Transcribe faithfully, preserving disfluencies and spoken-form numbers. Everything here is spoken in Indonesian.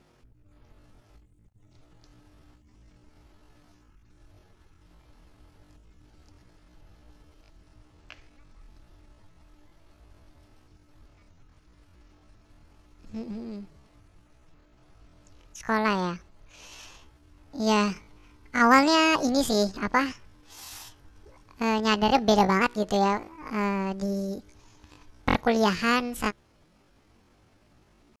Mm-mm. Sekolah ya. Iya, awalnya ini sih apa e, nyadarnya beda banget gitu ya e, di perkuliahan